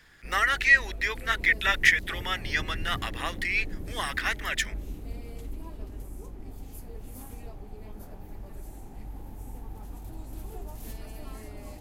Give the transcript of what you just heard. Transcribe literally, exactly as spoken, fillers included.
નાણાકીય ઉદ્યોગના કેટલાક ક્ષેત્રોમાં નિયમનના અભાવથી હું આઘાતમાં છું.